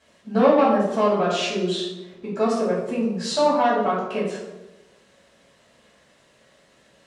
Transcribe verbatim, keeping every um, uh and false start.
No one had thought about shoes because they were thinking so hard about Kit.